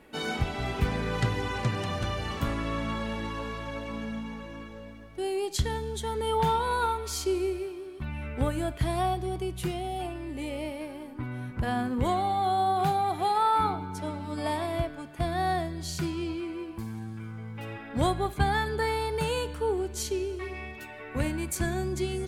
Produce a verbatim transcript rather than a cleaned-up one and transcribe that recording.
对于沉重的往昔，我有太多的眷恋，但我从来不叹息。我不反对你哭泣，为你曾经